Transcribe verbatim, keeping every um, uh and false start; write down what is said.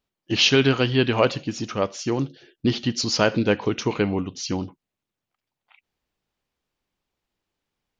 Ich schildere hier die heutige Situation, nicht die zu Zeiten der Kulturrevolution.